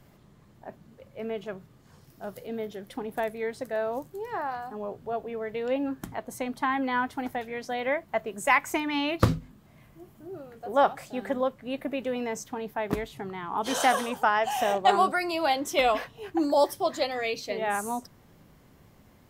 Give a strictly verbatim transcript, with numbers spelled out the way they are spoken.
a image of, of image of twenty-five years ago. Yeah. And what, what we were doing at the same time now, twenty-five years later, at the exact same age. Ooh, that's look, awesome. you could look. You could be doing this twenty-five years from now. I'll be seventy-five, so. Um, and we'll bring you in too. Multiple generations. Yeah, multiple.